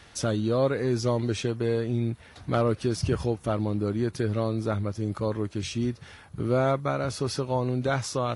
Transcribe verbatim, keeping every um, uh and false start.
سیار اعزام بشه به این مراکز که خب فرمانداری تهران زحمت این کار رو کشید و بر اساس قانون ده ساعت